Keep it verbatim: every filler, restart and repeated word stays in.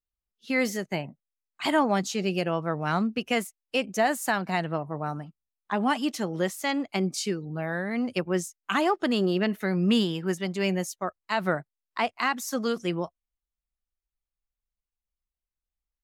here's the thing. I don't want you to get overwhelmed because it does sound kind of overwhelming. I want you to listen and to learn. It was eye-opening even for me, who's been doing this forever. I absolutely will